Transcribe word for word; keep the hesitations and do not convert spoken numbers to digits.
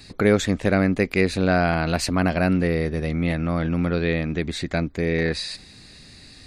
Creo sinceramente que es la, la semana grande de Daimiel, ¿no? El número de, de visitantes